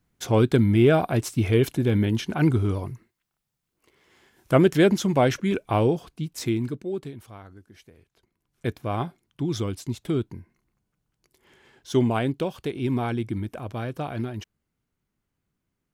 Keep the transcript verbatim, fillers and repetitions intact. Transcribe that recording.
heute mehr als die Hälfte der Menschen angehören. Damit werden zum Beispiel auch die zehn Gebote in Frage gestellt. Etwa, du sollst nicht töten. So meint doch der ehemalige Mitarbeiter einer